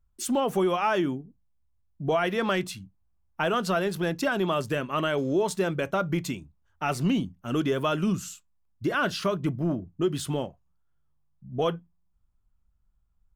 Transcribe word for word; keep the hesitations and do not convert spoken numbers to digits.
Small for your eye, but I dey mighty. I don challenge plenty animals them and I wash them better beating. As me, I know they ever lose. The ant shock the bull, no be small. But